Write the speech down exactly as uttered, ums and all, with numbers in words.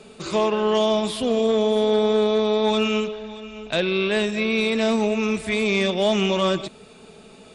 الرسول الذين هم في غمرة